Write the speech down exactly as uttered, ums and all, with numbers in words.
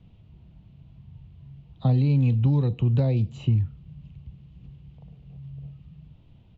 олени дура туда идти